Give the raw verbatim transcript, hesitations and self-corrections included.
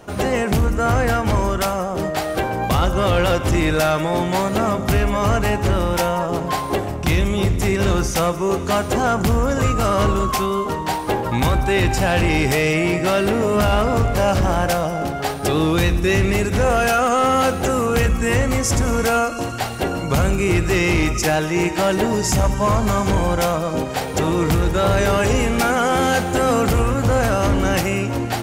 हृदय मोर पागल थिला मो मन प्रेम रे तोर केमिति लो सब कथा भूली गलु तू मते छाड़ी हे गलु आउ कहार तू एते निर्दय तू एते निष्ठुर भांगी दे चली गलु सपन मोर तू हृदय ना तो हृदय नहीं।